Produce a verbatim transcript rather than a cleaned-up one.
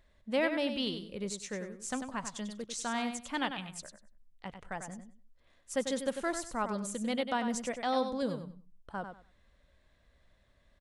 There may be, it is true, some questions which science cannot answer at present, such as the first problem submitted by Mister L. Bloom, Pub.